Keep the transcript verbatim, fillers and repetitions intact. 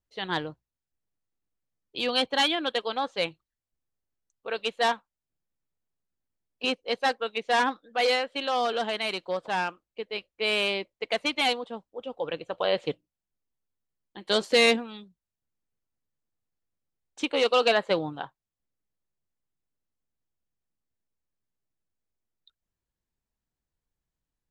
Seleccionalo. Y un extraño no te conoce, pero quizás, exacto, quizás vaya a decir lo, lo genérico, o sea, que te, que te casiten, hay muchos, muchos cobres, quizás puede decir. Entonces, chicos, yo creo que la segunda.